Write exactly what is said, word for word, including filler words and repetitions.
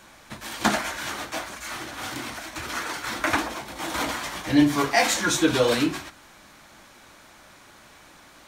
And then for extra stability,